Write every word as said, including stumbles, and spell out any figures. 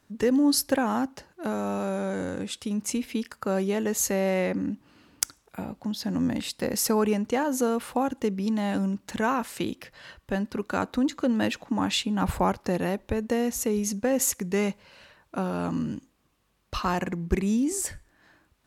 demonstrat uh, științific că ele se, uh, cum se numește, se orientează foarte bine în trafic, pentru că atunci când mergi cu mașina foarte repede, se izbesc de uh, parbriz,